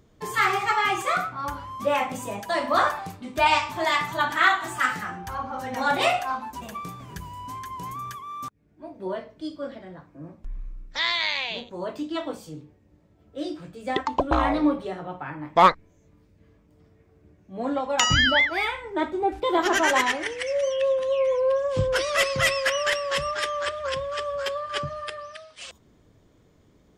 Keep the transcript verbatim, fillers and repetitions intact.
Saya kabaisa? Oh, deh bisa. Toy bo, dudek kolak kolapal kesaham. Oh, benar. Boleh? Oh, deh. Mau buat kikul ada laku. Hey. Mau buat tiga kosi. Eh, putih jadi turunannya mau dia apa panas? Mau logo rapi juga kan? Nanti nanti dah apa lagi?